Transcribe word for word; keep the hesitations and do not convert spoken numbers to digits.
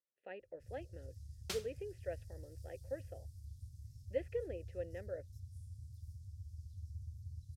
fight or flight mode, releasing stress hormones like cortisol. This can lead to a number of